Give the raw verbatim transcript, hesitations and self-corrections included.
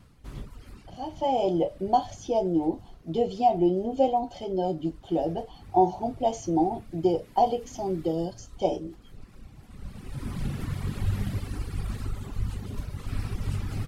Rafael Marciano devient le nouvel entraîneur du club en remplacement de Alexander Stein.